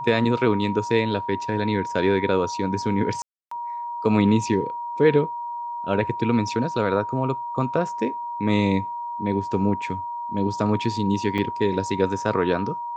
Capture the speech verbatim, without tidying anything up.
años reuniéndose en la fecha del aniversario de graduación de su universidad como inicio. Pero ahora que tú lo mencionas, la verdad, como lo contaste, me, me gustó mucho. Me gusta mucho ese inicio, quiero que la sigas desarrollando.